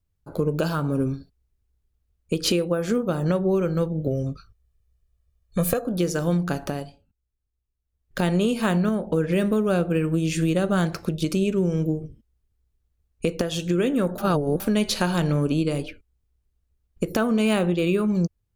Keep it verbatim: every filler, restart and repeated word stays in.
kuruga aha murimo. Ekyebwajuba n'obworo n'obugumba mufe kugyezaho omu katare. Kaniihano orurembo rwabire rwijwire abantu kugira irungu. Etajugirwe nyokwawo ofuna ekihaha noriirayo. Etawuni eyabire eri omu